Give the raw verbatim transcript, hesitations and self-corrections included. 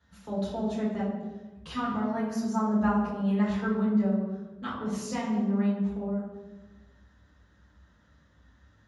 Ethel told her that Count Marlanx was on the balcony and at her window, notwithstanding the rain pour.